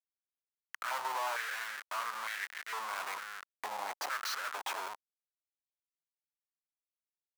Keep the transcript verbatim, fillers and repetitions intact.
How will I add automatic formatting or text editor?